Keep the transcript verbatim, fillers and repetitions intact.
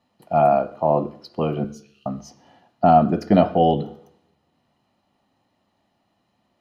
uh, called explosion sounds um, that's going to hold